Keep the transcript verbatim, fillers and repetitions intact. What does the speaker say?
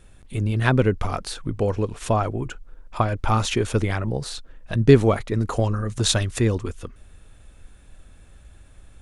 In the inhabited parts, we bought a little firewood, hired pasture for the animals, and bivouacked in the corner of the same field with them.